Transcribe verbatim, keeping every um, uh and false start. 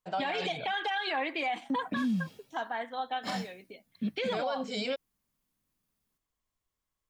有一点，刚刚有一点，坦白说，刚刚有一点。没问题，因为